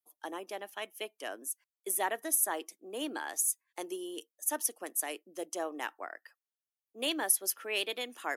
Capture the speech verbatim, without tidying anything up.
unidentified victims is that of the site NamUs and the subsequent site, the Doe Network. NamUs was created in part